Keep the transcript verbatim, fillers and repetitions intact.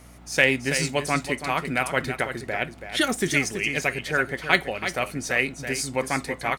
say this say, is what's, this on, is TikTok, what's on TikTok and that's why TikTok, TikTok is bad, bad, just as easily as I could cherry pick high quality stuff and say this is what's on TikTok